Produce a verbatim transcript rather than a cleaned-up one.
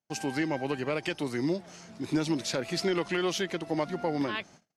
του Δήμου από εδώ και πέρα και του Δήμου, με την αίσθηση ότι εξ αρχής είναι η ολοκλήρωση και του κομματιού Παγωμένου.